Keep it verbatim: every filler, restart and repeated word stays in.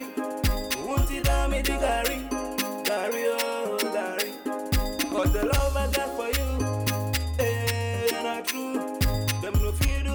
Won't you down me the Gary, Gary, oh Gary. Cause the love I got for you, eh, not true. Them no feel